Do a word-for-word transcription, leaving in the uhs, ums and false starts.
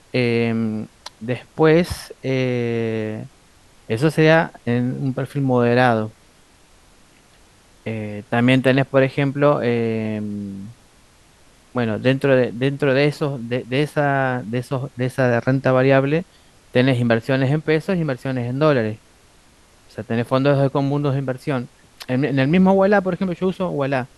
Em, después, eh, eso sería en un perfil moderado. Eh, también tenés, por ejemplo, em, bueno, dentro de, dentro de esos, de, de esa, de esos, de esa renta variable, tenés inversiones en pesos, inversiones en dólares. O sea, tenés fondos de comunes de inversión. En, en el mismo Ualá, por ejemplo, yo uso Ualá.